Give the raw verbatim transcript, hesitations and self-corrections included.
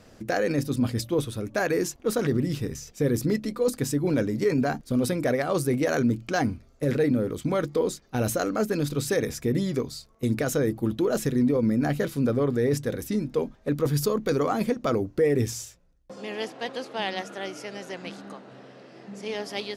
Habitar en estos majestuosos altares los alebrijes, seres míticos que según la leyenda son los encargados de guiar al Mictlán, el reino de los muertos, a las almas de nuestros seres queridos. En Casa de Cultura se rindió homenaje al fundador de este recinto, el profesor Pedro Ángel Palou Pérez. Mis respetos para las tradiciones de México. Sí, o sea, yo